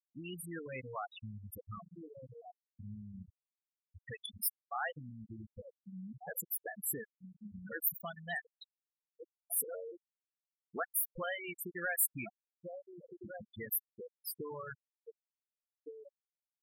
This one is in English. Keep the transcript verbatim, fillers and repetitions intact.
easier way to watch movies at home. Mm. Because you just buy the movie, but that's expensive. Mm-hmm. Where's the fun in that? So, let's play to the rescue. Play to the rescue. Just go to the store.